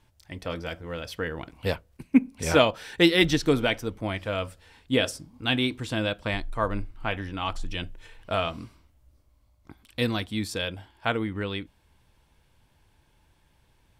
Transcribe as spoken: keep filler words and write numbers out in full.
I can tell exactly where that sprayer went. Yeah. yeah. So it, it just goes back to the point of, yes, ninety-eight percent of that plant, carbon, hydrogen, oxygen. Um, and like you said, how do we really